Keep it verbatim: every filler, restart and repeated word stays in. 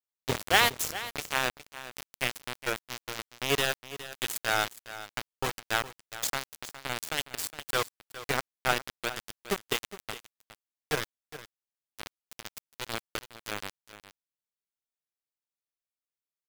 with that, we have Nita, with uh, about twenty percent. So, so we have